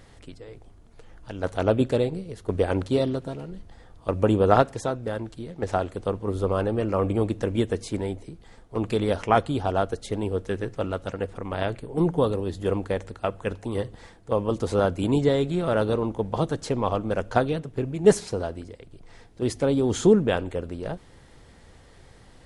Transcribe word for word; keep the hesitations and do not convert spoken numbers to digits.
की जाएगी। अल्लाह ताला भी करेंगे, इसको बयान किया अल्लाह ताला ने और बड़ी वजाहत के साथ बयान किया। मिसाल के तौर पर उस ज़माने में लौंडियों की तरबियत अच्छी नहीं थी, उनके लिए अखलाकी हालात अच्छे नहीं होते थे, तो अल्लाह ताला ने फरमाया कि उनको अगर वो इस जुर्म का इर्तिकाब करती हैं तो अव्वल तो सज़ा दी नहीं जाएगी और अगर उनको बहुत अच्छे माहौल में रखा गया तो फिर भी निस्फ सज़ा दी जाएगी। तो इस तरह ये उसूल बयान कर दिया